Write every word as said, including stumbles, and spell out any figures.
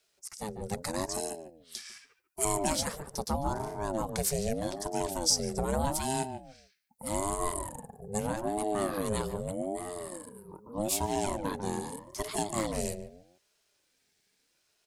كتاب مذكراته بيشرح تطور موقفه من القضية الفلسطينية. طبعا هو فيه بالرغم مما عاناه من عنصرية بعد ترحيل أهلهم